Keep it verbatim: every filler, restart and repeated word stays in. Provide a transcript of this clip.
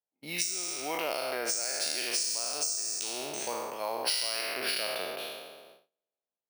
Diese wurde an der Seite ihres Mannes im Dom von Braunschweig bestattet.